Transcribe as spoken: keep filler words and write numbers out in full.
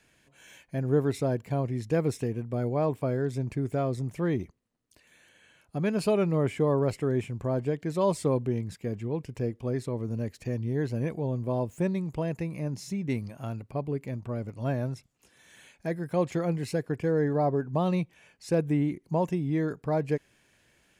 and Riverside counties devastated by wildfires in two thousand three. A Minnesota North Shore restoration project is also being scheduled to take place over the next ten years, and it will involve thinning, planting, and seeding on public and private lands. Agriculture Undersecretary Robert Bonney said the multi-year project